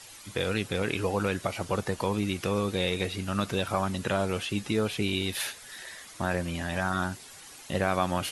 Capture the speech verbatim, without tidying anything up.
Peor y peor. Y luego lo del pasaporte COVID y todo, que, que si no, no te dejaban entrar a los sitios y... pff, madre mía, era, era, vamos,